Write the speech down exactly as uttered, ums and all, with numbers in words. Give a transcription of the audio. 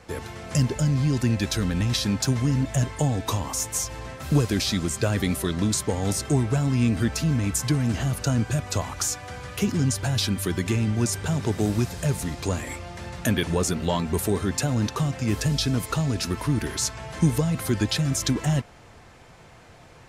and unyielding determination to win at all costs. Whether she was diving for loose balls or rallying her teammates during halftime pep talks, Caitlin's passion for the game was palpable with every play. And it wasn't long before her talent caught the attention of college recruiters who vied for the chance to add